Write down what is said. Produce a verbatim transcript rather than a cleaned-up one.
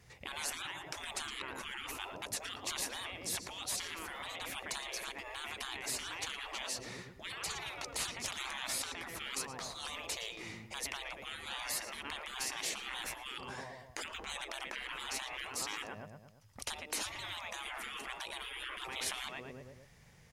And as they will point out quite often, it's not just them. Support staff from many different teams have had to navigate the same challenges. One team in particular who has sacrificed plenty has been the Warriors, and they've been based in Australia for a while, probably the better part of eighteen months now. Continuing their involvement, they get a rugby side.